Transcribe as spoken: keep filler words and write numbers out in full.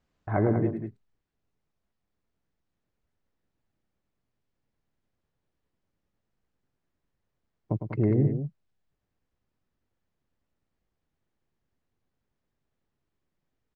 الحاجات دي. اوكي.